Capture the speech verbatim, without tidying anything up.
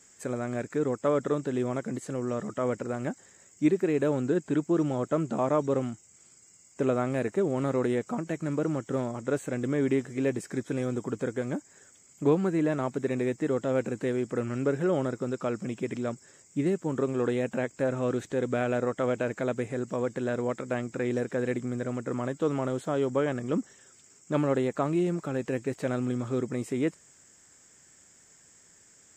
கண்டிஷனில் தாங்க இருக்குது. ரொட்டாவேட்டரும் தெளிவான கண்டிஷனில் உள்ள ரொட்டாவேட்டர் தாங்க. இருக்கிற இடம் வந்து திருப்பூர் மாவட்டம் தாராபுரத்தில் தாங்க இருக்குது. ஓனருடைய கான்டாக்ட் நம்பர் மற்றும் அட்ரஸ் ரெண்டுமே வீடியோக்கு கீழே டிஸ்கிரிப்ஷன்லேயும் வந்து கொடுத்துருக்கேங்க. கோமதியில் நாற்பத்தி ரெண்டு கத்தி ரொட்டாவேட்டர் தேவைப்படும் நண்பர்கள் ஓனருக்கு வந்து கால் பண்ணி கேட்டுக்கலாம். இதே போன்ற உங்களுடைய tractor, harvester, baler, rotavator, கலப்பைகள், power tiller, water tank, trailer, கதிரடி மிந்திரம் மற்றும் அனைத்து விதமான விவசாய உபகரணங்களும் நம்மளுடைய காங்கேயம் காலை டிராக்டர் சேனல் மூலியமாக விற்பனை செய்ய